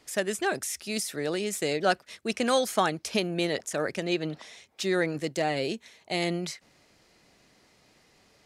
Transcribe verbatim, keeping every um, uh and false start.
So there's no excuse really, is there? Like we can all find ten minutes, or it can even during the day, and